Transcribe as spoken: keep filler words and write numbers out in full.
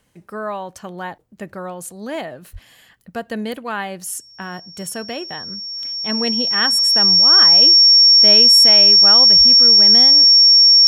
girl to let the girls live, but the midwives uh, disobey them. And when he asks them why, they say, well, the Hebrew women